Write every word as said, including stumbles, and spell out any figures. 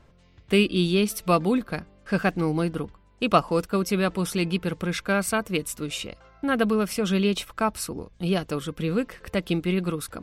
«Ты и есть бабулька?» — хохотнул мой друг. «И походка у тебя после гиперпрыжка соответствующая. Надо было все же лечь в капсулу, я-то уже привык к таким перегрузкам».